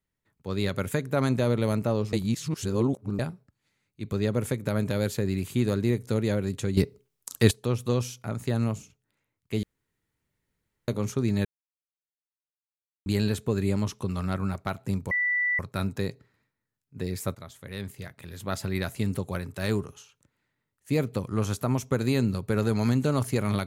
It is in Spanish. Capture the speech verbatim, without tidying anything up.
Podía perfectamente haber levantado su sedoluglia y podía perfectamente haberse dirigido al director y haber dicho, oye, estos dos ancianos que ya con su dinero, bien les podríamos condonar una parte importante de esta transferencia, que les va a salir a ciento cuarenta euros. Cierto, los estamos perdiendo, pero de momento no cierran la